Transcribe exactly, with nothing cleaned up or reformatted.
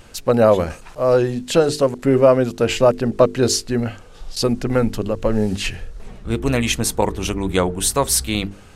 Wspaniałe. A i często pływamy tutaj szlakiem papieskim sentymentu dla pamięci. Wypłynęliśmy z portu żeglugi augustowskiej.